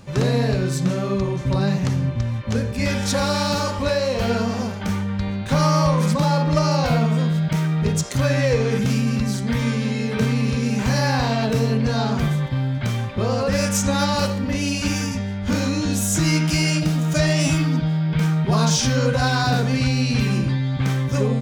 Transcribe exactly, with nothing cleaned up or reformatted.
There's no plan. The guitar player calls my bluff. It's clear he's really had enough. But it's not me who's seeking fame. Why should I be?